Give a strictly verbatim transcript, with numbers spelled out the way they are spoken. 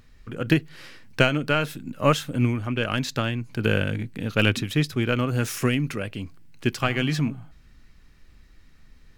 Og det, der er, no, der er også nu ham der Einstein, det der relativitetsteori, der er noget, der hedder frame dragging. Det trækker ligesom